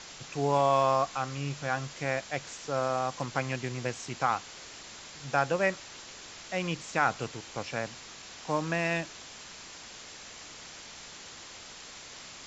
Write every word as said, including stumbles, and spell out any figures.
tuo amico e anche ex uh, compagno di università, da dove è iniziato tutto? Cioè, come